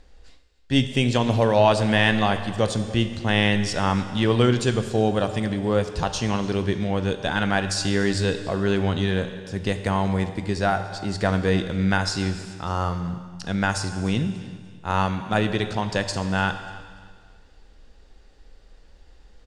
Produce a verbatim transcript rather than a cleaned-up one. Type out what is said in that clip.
Big things on the horizon, man. Like, you've got some big plans. Um, you alluded to before, but I think it'd be worth touching on a little bit more the, the animated series that I really want you to, to get going with, because that is going to be a massive, um, a massive win. Um, maybe a bit of context on that.